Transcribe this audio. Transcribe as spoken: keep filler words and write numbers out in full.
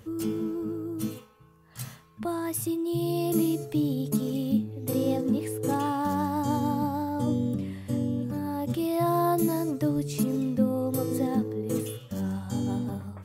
Посинели пики древних скал, океан над дучим домом заплескал.